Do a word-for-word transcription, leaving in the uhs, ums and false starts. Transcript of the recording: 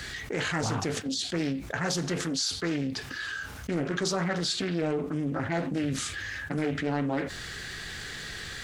it has wow. a different speed. It has a different speed. You know, because I had a studio and I had Neve, an A P I mic.